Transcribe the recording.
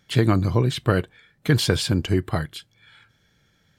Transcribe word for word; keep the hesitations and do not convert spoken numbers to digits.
Teaching on the Holy Spirit consists in two parts.